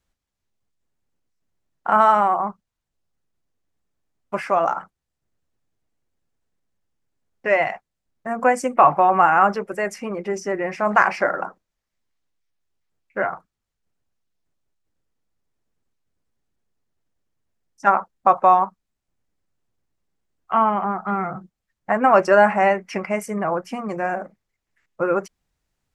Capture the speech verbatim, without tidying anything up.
啊，不说了。对，嗯，关心宝宝嘛，然后就不再催你这些人生大事儿了。是啊，小宝宝。嗯嗯嗯。哎，那我觉得还挺开心的。我听你的，我我